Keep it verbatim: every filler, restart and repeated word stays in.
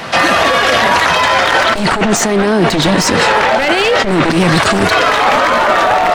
You couldn't say no to Joseph. Ready? Nobody ever could.